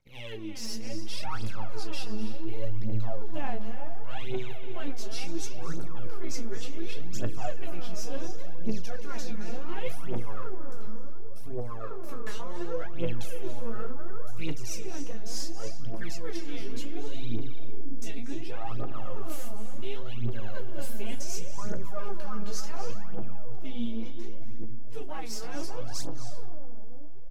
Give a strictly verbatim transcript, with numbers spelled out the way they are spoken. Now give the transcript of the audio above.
and, and shot composition and, and all of that. I like to choose work on Crazy Rich Asians. I thought I think he's a he's a director who has a good eye for for for color and for fantasy, I guess. Like Crazy Rich Asians really did a good job of nailing the, the fantasy part of rom-com, just how the the lifestyles on display.